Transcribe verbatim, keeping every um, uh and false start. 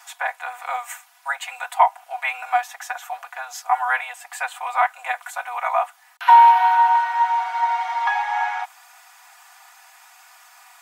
aspect of, of reaching the top or being the most successful, because I'm already as successful as I can get because I do what I love.